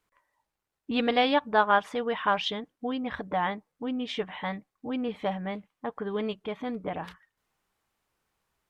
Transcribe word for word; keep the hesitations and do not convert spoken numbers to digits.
Yemla-aɣ-d aɣersiw iḥercen, win ixeddɛen, win icebḥen, win ifehmen akked win ikkaten ddreɛ.